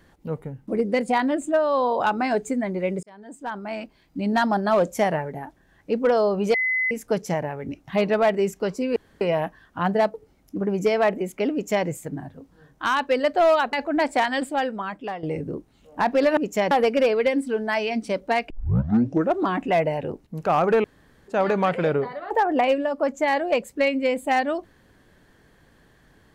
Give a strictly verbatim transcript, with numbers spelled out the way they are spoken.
ఇప్పుడు ఇద్దరు ఛానల్స్లో అమ్మాయి వచ్చిందండి, రెండు ఛానల్స్లో అమ్మాయి నిన్న మొన్న వచ్చారు ఆవిడ. ఇప్పుడు విజయ్ తీసుకొచ్చారు ఆవిడని, హైదరాబాద్ తీసుకొచ్చి ఆంధ్ర ఇప్పుడు విజయవాడ తీసుకెళ్ళి విచారిస్తున్నారు. ఆ పిల్లతో కాకుండా ఛానల్స్ వాళ్ళు మాట్లాడలేదు. ఆ పిల్లలు విచారి ఆ దగ్గర ఎవిడెన్స్లు ఉన్నాయి అని చెప్పాక కూడా మాట్లాడారు. ఇంకా ఆవిడ ఆవిడే మాట్లాడారు. తర్వాత ఆవిడ లైవ్ లోకి వచ్చారు, ఎక్స్ప్లెయిన్ చేశారు.